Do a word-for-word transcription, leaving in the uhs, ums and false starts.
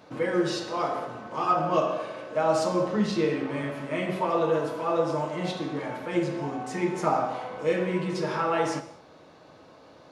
Very stark, from the bottom up. Y'all so appreciate it, man. If you ain't followed us, follow us on Instagram, Facebook, TikTok, wherever you get your highlights.